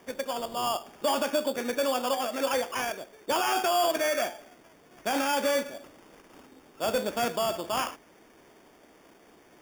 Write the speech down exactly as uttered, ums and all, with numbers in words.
اتكلوا على الله، روحوا ذاكركم كلمتين ولا روحوا اعملوا اي حاجه، يلا انت هو من هنا. استنى هاجي انت. خد ابن سيد باطل صح؟